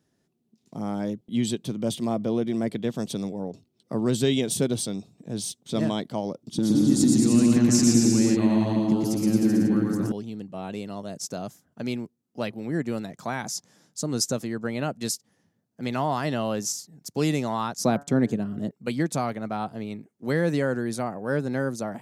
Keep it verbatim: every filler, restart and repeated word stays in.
I use it to the best of my ability to make a difference in the world. A resilient citizen, as some yeah. might call it. So just, just, you really kind of see the way it all goes together and works. The whole human body and all that stuff. I mean, like when we were doing that class, some of the stuff that you're bringing up, just, I mean, all I know is it's bleeding a lot, slap a tourniquet on it. But you're talking about, I mean, where the arteries are, where the nerves are,